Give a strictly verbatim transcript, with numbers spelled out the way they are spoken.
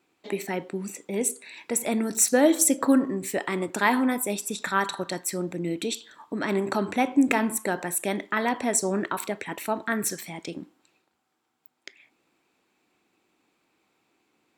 Shopify Booth ist, dass er nur zwölf Sekunden für eine dreihundertsechzig Grad Rotation benötigt, um einen kompletten Ganzkörperscan aller Personen auf der Plattform anzufertigen.